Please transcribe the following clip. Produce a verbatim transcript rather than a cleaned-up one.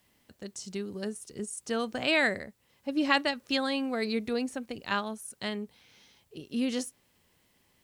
the to-do list is still there. Have you had that feeling where you're doing something else and you just